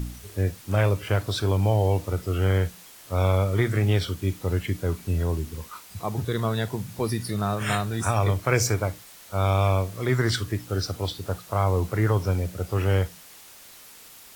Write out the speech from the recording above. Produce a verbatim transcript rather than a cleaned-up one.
je najlepšie, ako si len mohol, pretože uh, lídri nie sú tí, ktorí čítajú knihy o lídroch. Alebo ktorí majú nejakú pozíciu na, na liste. Áno, presne tak. Uh, lídri sú tí, ktorí sa proste tak správajú prirodzene, pretože